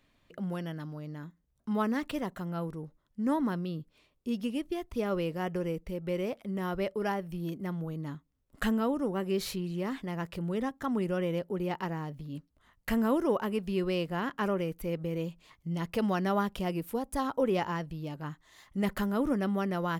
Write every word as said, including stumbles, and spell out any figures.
mwena na mwena. Mwanake Kang'aurũ: no mami, ingĩgĩthia atĩa wega ndorete mbere nawe ũrathiĩ na mwena? Kang'aurũ gagĩciria na gakĩmwĩra kamwĩrorere ũrĩa arathiĩ. Kang'aurũ agĩthiĩ wega arorete mbere, nake mwana wake agĩbuata ũrĩa athiaga, na Kang'aurũ na mwana wake